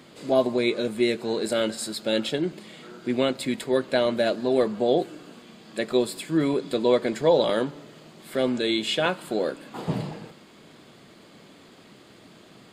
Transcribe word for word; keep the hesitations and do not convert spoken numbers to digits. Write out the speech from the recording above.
while the weight of the vehicle is on suspension. We want to torque down that lower bolt that goes through the lower control arm from the shock fork.